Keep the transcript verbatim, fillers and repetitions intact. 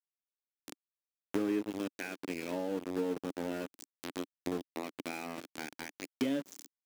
really isn't what's happening at all in the world nonetheless. We'll talk about. I, I guess